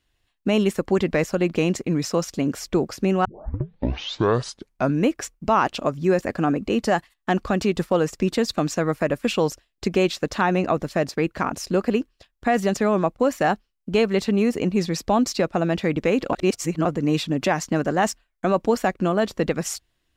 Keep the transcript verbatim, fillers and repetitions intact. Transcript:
mainly supported by solid gains in resource-linked stocks. Meanwhile, First. a mixed batch of U S economic data and continued to follow speeches from several Fed officials to gauge the timing of the Fed's rate cuts. Locally, President Cyril Ramaphosa gave little news in his response to a parliamentary debate on the of the nation address. Nevertheless, Ramaphosa acknowledged the devastation